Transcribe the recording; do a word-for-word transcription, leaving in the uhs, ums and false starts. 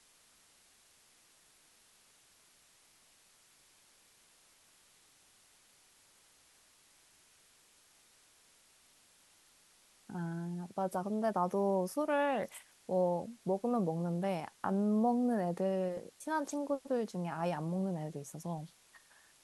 아, 맞아. 근데 나도 술을 뭐 먹으면 먹는데 안 먹는 애들, 친한 친구들 중에 아예 안 먹는 애도 있어서